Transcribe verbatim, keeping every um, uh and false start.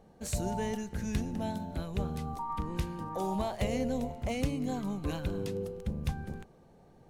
滑る車はお前の笑顔が